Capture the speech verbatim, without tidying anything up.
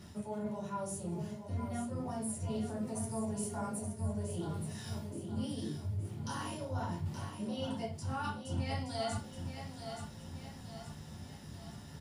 affordable housing, the number one state for fiscal responsibility. We, Iowa, made the top ten list